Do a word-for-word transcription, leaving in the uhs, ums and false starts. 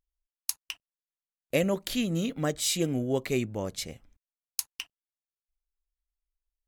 En okinyi ma chieng' wuok ei boche.